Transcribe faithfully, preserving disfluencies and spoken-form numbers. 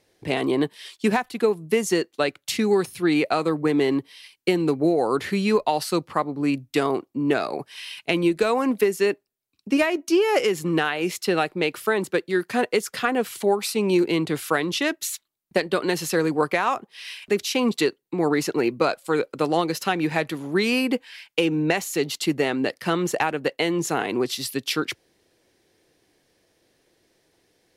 companion, you have to go visit like two or three other women in the ward who you also probably don't know. And you go and visit. The idea is nice to like make friends, but you're kind of, it's kind of forcing you into friendships that don't necessarily work out. They've changed it more recently, but for the longest time, you had to read a message to them that comes out of the ensign, which is the church.